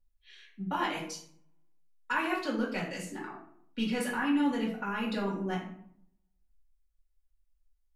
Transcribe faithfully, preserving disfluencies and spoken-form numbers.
But I have to look at this now because I know that if I don't let